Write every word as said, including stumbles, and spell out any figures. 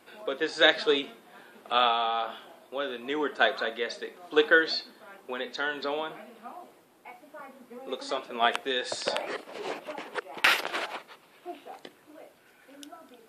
But this is actually uh, one of the newer types, I guess, that flickers when it turns on. It looks something like this.